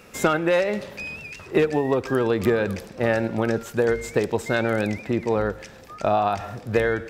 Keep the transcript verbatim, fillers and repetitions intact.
Sunday, it will look really good. And when it's there at Staples Center and people are uh, there